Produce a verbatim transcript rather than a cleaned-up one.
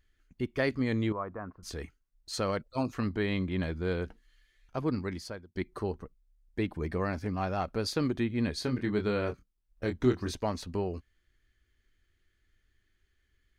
it gave me a new identity. So I'd gone from being, you know, the, I wouldn't really say the big corporate bigwig or anything like that, but somebody, you know, somebody with a, a good, responsible